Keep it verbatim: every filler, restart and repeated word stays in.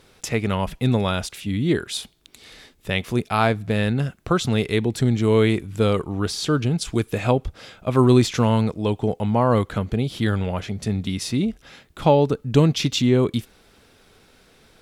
taken off in the last few years. Thankfully, I've been personally able to enjoy the resurgence with the help of a really strong local Amaro company here in Washington, D C called Don Ciccio y